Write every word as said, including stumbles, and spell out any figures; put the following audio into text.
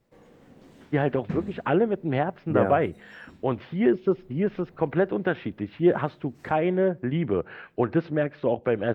die halt auch wirklich alle mit dem Herzen ja. dabei. Und hier ist es, hier ist es komplett unterschiedlich. Hier hast du keine Liebe. Und das merkst du auch beim